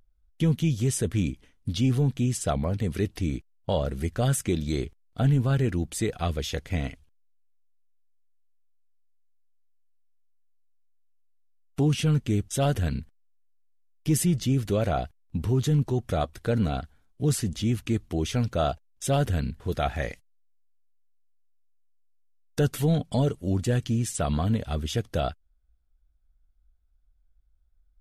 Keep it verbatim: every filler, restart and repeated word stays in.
क्योंकि ये सभी जीवों की सामान्य वृद्धि और विकास के लिए अनिवार्य रूप से आवश्यक हैं। पोषण के साधन। किसी जीव द्वारा भोजन को प्राप्त करना उस जीव के पोषण का साधन होता है। तत्वों और ऊर्जा की सामान्य आवश्यकता।